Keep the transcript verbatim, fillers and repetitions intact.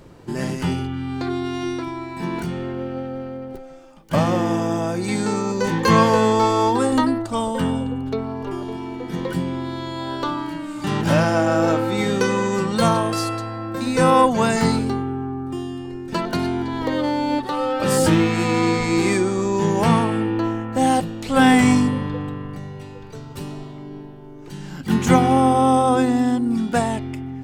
Are you growing cold? Have you lost your way? I see you on that plane, drawing back